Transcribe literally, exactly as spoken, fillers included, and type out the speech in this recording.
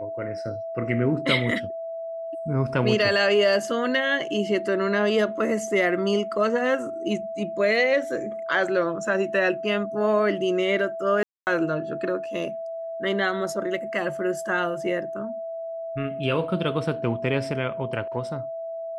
con eso, porque me gusta mucho, me gusta Mira, mucho. la vida es una y si tú en una vida puedes estudiar mil cosas y, y puedes, hazlo. O sea, si te da el tiempo, el dinero, todo eso, hazlo. Yo creo que no hay nada más horrible que quedar frustrado, ¿cierto? Mm, ¿Y a vos qué otra cosa te gustaría hacer otra cosa?